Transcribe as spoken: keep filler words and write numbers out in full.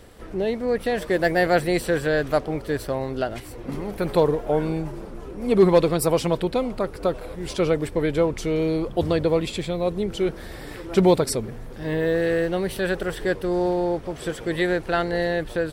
No i było ciężko, jednak najważniejsze, że dwa punkty są dla nas. Ten tor, on nie był chyba do końca waszym atutem, tak, tak szczerze jakbyś powiedział, czy odnajdowaliście się nad nim, czy, czy było tak sobie? Yy, no myślę, że troszkę tu poprzeszkodziły plany przez